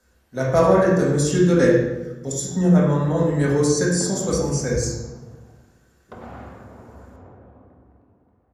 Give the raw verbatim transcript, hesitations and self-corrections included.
La parole est à Monsieur Delay, pour soutenir l'amendement numéro sept cent soixante-seize.